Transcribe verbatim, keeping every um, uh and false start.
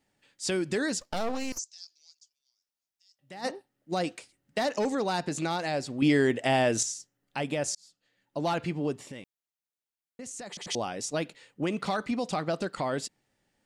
So there is always that, that like that overlap is not as weird as I guess a lot of people would think. This sexualized, like when car people talk about their cars,